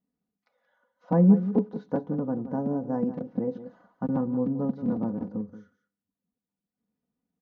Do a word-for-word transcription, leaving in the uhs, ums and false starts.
Firefox ha estat una ventada d'aire fresc en el món dels navegadors.